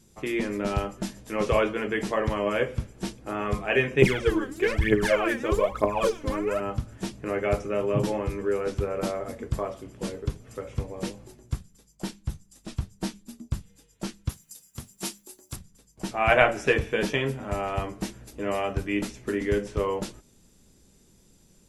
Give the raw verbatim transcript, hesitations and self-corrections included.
And uh, you know, it's always been a big part of my life. Um, I didn't think it was going to be a reality until about college when uh, you know I got to that level and realized that uh, I could possibly play at a professional level. I'd have to say fishing. Um, you know, uh, the beach is pretty good, so